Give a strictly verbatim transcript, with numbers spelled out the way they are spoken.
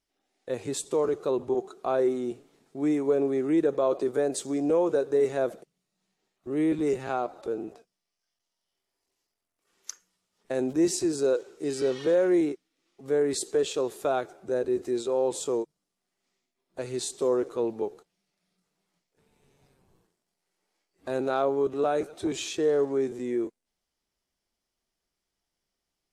a historical book, that is, we, when we read about events, we know that they have really happened. And this is a, is a very, very special fact, that it is also a historical book. And I would like to share with you